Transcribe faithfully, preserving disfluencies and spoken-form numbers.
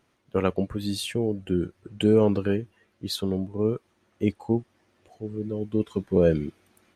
Dans la composition de De André, ils sont nombreux échos provenant d'autres poèmes.